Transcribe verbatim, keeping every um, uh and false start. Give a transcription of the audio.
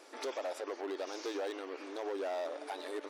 para hacerlo públicamente. Yo ahí no, no voy a añadir